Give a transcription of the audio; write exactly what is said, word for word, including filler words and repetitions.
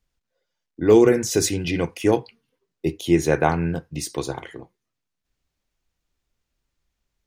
Lawrence si inginocchiò e chiese ad Anne di sposarlo.